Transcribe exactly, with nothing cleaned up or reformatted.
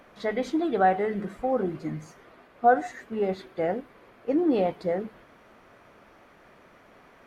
Traditionally divided into four regions: Harushviertel, Innviertel,